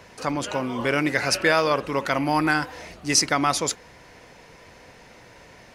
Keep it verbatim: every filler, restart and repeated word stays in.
Estamos con Verónica Jaspeado, Arturo Carmona, Jessica Mazos.